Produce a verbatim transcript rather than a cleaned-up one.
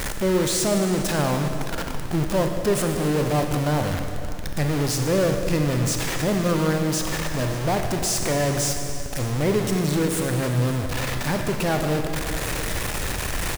There were some in the town who thought differently about the matter, and it was their opinions and murmurings that backed up Skaggs and made it easier for him when, at the Capitol,